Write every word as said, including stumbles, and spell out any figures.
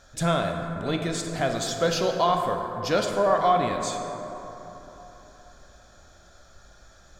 Time. Blinkist has a special offer just for our audience.